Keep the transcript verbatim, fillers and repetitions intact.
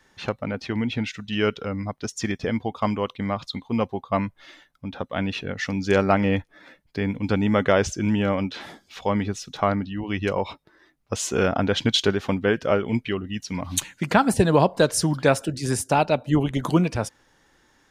Ich habe an der T U München studiert, ähm, habe das C D T M-Programm dort gemacht, so ein Gründerprogramm und habe eigentlich äh, schon sehr lange den Unternehmergeist in mir und freue mich jetzt total mit Juri hier auch was äh, an der Schnittstelle von Weltall und Biologie zu machen. Wie kam es denn überhaupt dazu, dass du dieses Startup Juri gegründet hast?